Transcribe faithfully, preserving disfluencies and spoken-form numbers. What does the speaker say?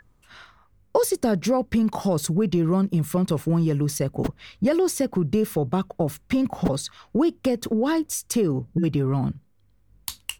Osita draw pink horse wey dey run in front of one yellow circle. Yellow circle dey for back of pink horse wey get white tail wey dey run.